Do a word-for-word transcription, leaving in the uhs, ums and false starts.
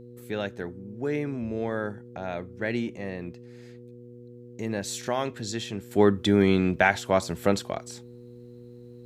feel like they're way more uh, ready and in a strong position for doing back squats and front squats.